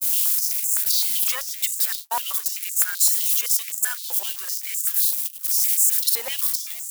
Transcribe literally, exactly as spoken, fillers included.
C'est à Dieu qui a par l'orgueil des princes. Tu es redoutable, roi de la terre. Je célèbre ton nom.